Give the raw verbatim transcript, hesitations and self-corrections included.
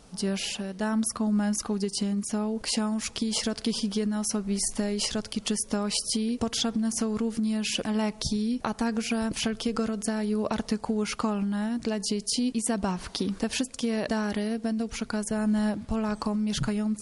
odzież damską, męską, dziecięcą, książki, środki higieny osobistej, środki czystości. Potrzebne są również leki, a także wszelkiego rodzaju artykuły szkolne dla dzieci i zabawki. Te wszystkie dary będą przekazane Polakom mieszkającym